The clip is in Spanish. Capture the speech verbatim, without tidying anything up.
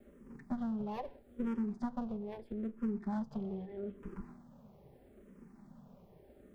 Irregular, y la revista continúa siendo publicada hasta el día de hoy.